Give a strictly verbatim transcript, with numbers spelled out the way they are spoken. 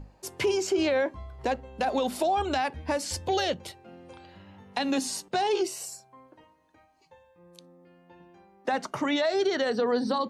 This piece here that, that will form that has split. And the space that's created as a result